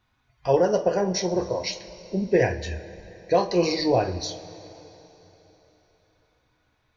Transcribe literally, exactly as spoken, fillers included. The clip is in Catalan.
Haurà de pagar un sobrecost, un peatge, que altres usuaris.